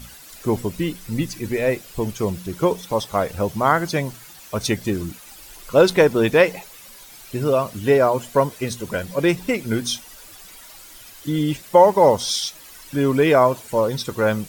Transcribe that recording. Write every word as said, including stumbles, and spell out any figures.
Gå forbi mit e b a punktum d k skråstreg help marketing og tjek det ud. Redskabet i dag, det hedder Layout from Instagram, og det er helt nyt. I forgårs blev layout for Instagram